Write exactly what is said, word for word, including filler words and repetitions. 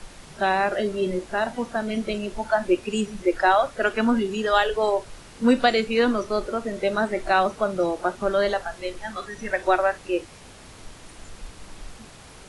el bienestar justamente en épocas de crisis, de caos. Creo que hemos vivido algo muy parecido nosotros en temas de caos cuando pasó lo de la pandemia. No sé si recuerdas que